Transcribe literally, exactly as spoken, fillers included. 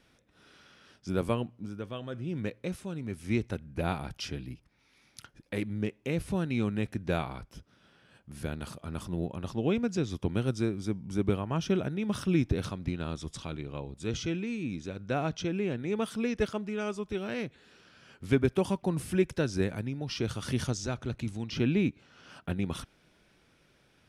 זה דבר, זה דבר מדהים. מאיפה אני מביא את הדעת שלי? מאיפה אני יונק דעת? ואנחנו אנחנו רואים את זה, זאת אומרת, זה, זה, זה ברמה של אני מחליט איך המדינה הזאת צריכה להיראות. זה שלי, זה הדעת שלי, אני מחליט איך המדינה הזאת תיראה. ובתוך הקונפליקט הזה, אני מושך הכי חזק לכיוון שלי. אני מח...